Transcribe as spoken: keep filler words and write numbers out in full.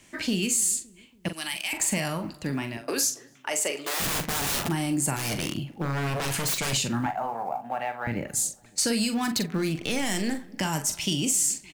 peace. And when I exhale through my nose, I say, Lord, my anxiety or my frustration or my overwhelm, whatever it is. So you want to breathe in God's peace.